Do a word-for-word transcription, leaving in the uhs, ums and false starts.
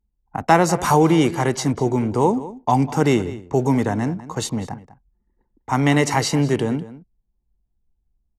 따라서 바울이 가르친 복음도 엉터리 복음이라는 것입니다. 반면에 자신들은